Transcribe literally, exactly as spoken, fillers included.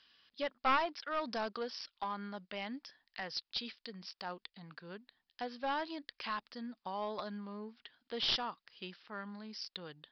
Yet bides Earl Douglas on the bent, as chieftain stout and good, as valiant captain all unmoved, the shock he firmly stood.